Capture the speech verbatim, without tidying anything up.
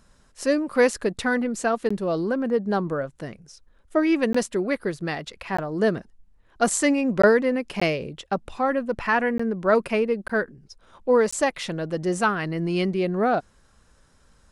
Soon Chris could turn himself into a limited number of things, for even Mister Wicker's magic had a limit. A singing bird in a cage, a part of the pattern in the brocaded curtains, or a section of the design in the Indian rug.